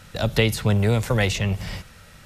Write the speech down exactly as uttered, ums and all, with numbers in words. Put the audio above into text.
Updates when new information